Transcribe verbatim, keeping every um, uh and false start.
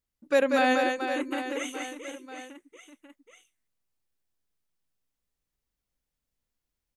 Superman. Superman. Superman.